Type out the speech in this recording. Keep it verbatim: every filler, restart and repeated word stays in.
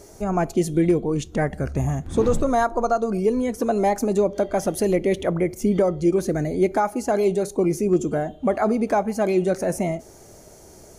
हम आज की इस वीडियो को स्टार्ट करते हैं। सो so, दोस्तों मैं आपको बता दूं Realme एक्स सेवन मैक्स में जो अब तक का सबसे latest update C point zero seven है, ये काफ़ी सारे यूजर्स को रिसीव हो चुका है। बट अभी भी काफ़ी सारे यूजर्स ऐसे हैं